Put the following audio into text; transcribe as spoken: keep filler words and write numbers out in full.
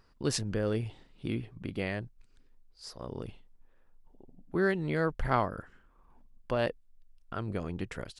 "Listen, Billy," he began, slowly. "We're in your power, but I'm going to trust you.